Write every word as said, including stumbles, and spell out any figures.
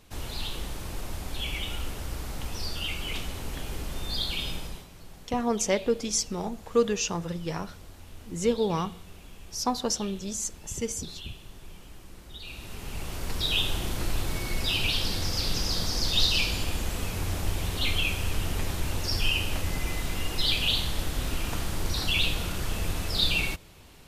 quarante-sept lotissement Clos de Champ-Vrillard, zéro un, cent soixante-dix Cessy.